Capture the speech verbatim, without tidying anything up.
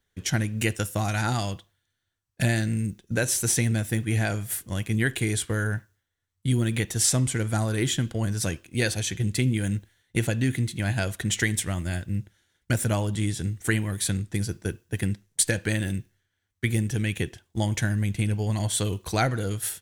trying to get the thought out. And that's the same I think we have, like in your case, where you want to get to some sort of validation point. It's like, yes, I should continue. And if I do continue, I have constraints around that and methodologies and frameworks and things that, that, that can step in and begin to make it long-term maintainable and also collaborative